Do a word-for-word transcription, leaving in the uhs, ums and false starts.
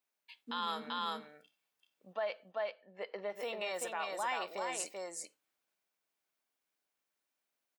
Mm-hmm. Um, um, but but the, the thing the, the is thing about is life about is, is